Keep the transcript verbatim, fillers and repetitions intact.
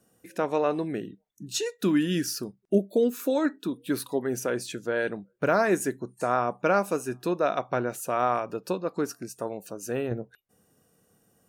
que estava lá no meio. Dito isso, o conforto que os comensais tiveram para executar, para fazer toda a palhaçada, toda a coisa que eles estavam fazendo,